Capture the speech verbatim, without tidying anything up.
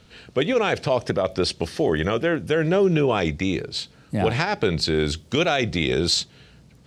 But you and I have talked about this before. You know, there, there are no new ideas. Yeah. What happens is good ideas